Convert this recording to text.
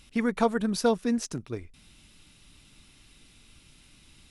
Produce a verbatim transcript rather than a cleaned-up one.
He recovered himself instantly.